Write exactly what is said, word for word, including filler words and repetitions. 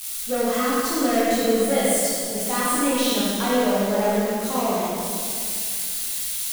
You'll have to learn to resist the fascination of idol, whatever you call it.